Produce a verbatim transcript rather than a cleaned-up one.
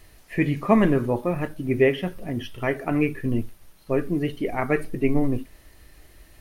Für die kommende Woche hat die Gewerkschaft einen Streik angekündigt, sollten sich die Arbeitsbedingungen nicht